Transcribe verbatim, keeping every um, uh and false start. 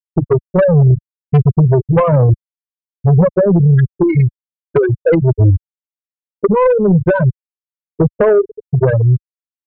people's friends, into people's lives, and what they would receive very favorably. But not only that, the soul today